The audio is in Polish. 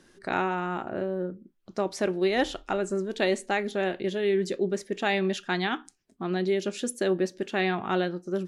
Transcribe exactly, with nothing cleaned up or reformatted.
to obserwujesz, ale zazwyczaj jest tak, że jeżeli ludzie ubezpieczają mieszkania, mam nadzieję, że wszyscy ubezpieczają, ale to, to też